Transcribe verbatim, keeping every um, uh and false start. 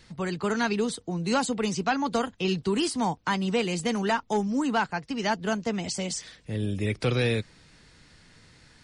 por el coronavirus hundió a su principal motor, el turismo, a niveles de nula o muy baja actividad durante meses. El director de